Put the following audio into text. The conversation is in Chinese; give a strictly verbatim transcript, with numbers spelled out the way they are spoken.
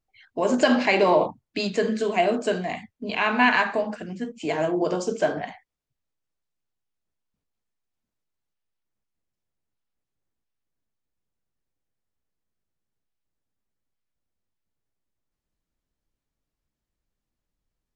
我是正牌的哦，比珍珠还要真哎！你阿妈阿公可能是假的，我都是真的。